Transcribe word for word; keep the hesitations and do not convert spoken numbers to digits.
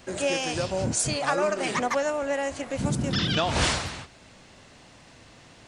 Que, sí, al orden. ¿No puedo volver a decir pifostio? No.